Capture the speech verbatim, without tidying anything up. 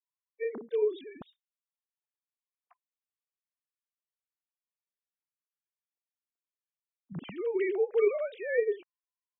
Entonces, yo vivo por la calle.